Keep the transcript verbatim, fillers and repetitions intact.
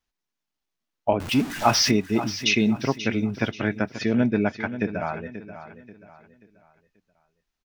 Oggi ha sede il Centro per l'Interpretazione della Cattedrale.